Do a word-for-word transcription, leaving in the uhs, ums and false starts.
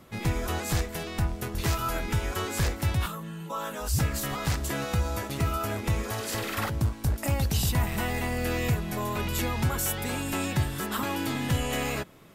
Music, pure music. Hum one oh six point two, pure music. एक शहर मौजो मस्ती